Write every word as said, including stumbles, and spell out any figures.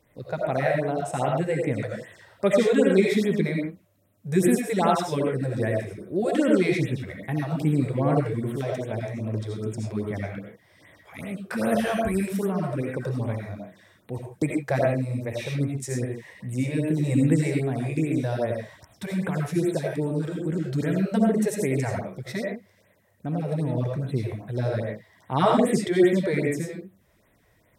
ഒക്കെ പറയാനുള്ള സാധ്യതയൊക്കെ ഉണ്ട്. പക്ഷെ ഒരു റിലേഷൻഷിപ്പിനെയും this is the last word എന്ന് വിചാരിക്കരുത്. ഒരു റിലേഷൻഷിപ്പിനെയും ആൻഡ് നമുക്ക് ഇനി ഒരുപാട് ബ്യൂട്ടിഫുൾ ആയിട്ടുള്ള കാര്യങ്ങൾ നമ്മുടെ ജീവിതത്തിൽ സംഭവിക്കാനുണ്ട്. ഭയങ്കര പെയിൻഫുള്ളാണ് ബ്രേക്കപ്പ് എന്ന് പറയുന്നത്. പൊട്ടിക്കരഞ്ഞ് വിഷമിച്ച് ജീവിതത്തിൽ എന്ത് ചെയ്യുന്ന ഐഡിയ ഇല്ലാതെ അത്രയും കൺഫ്യൂസ്ഡ് ആയി പോകുന്ന ഒരു ഒരു ദുരന്തം പിടിച്ച സ്റ്റേജാണ്. പക്ഷെ നമ്മൾ അതിനെ ഓവർകം ചെയ്യണം. അല്ലാതെ ആ ഒരു സിറ്റുവേഷനെ പേടിച്ച്